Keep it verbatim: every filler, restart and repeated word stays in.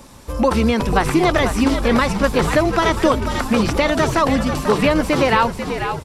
Movimento Vacina Brasil é mais proteção para todos. Ministério da Saúde, Governo Federal.